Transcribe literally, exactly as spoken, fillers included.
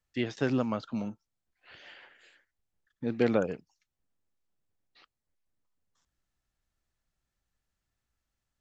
Sí, esta es la más común. Es verdadero.